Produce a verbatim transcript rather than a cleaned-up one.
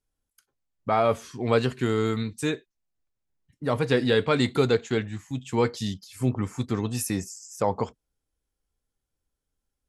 Bah, pff, on va dire que, tu sais, y a- en fait, il n'y avait pas les codes actuels du foot, tu vois, qui, qui font que le foot aujourd'hui, c'est c'est encore